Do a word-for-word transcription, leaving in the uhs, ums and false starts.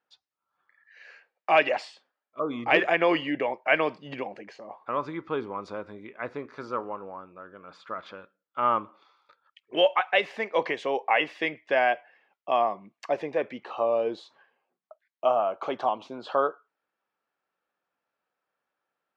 Uh, yes. Oh, you? I, I know you don't. I know you don't think so. I don't think he plays Wednesday. I think. He, I think because they're one one, they're gonna stretch it. Um, well, I, I think okay. So I think that um, I think that because uh, Klay Thompson's hurt.